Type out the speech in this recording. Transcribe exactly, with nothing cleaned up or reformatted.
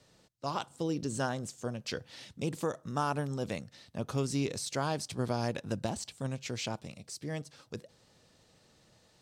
thoughtfully designed furniture made for modern living. Now, Cozy strives to provide the best furniture shopping experience with